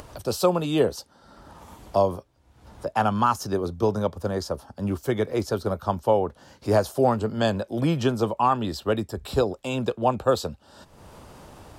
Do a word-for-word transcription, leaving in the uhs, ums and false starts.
After so many years of the animosity that was building up within Esav, and you figured Esav's going to come forward. He has four hundred men, legions of armies ready to kill, aimed at one person.